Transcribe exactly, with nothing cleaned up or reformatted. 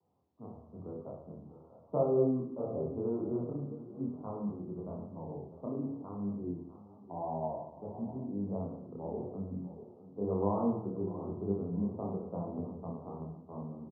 Oh, that's a great question. So, okay, so there, there are some key challenges with defense models. Some of these challenges are they're completely endemic to the model, and they arise because there's a bit of a misunderstanding sometimes from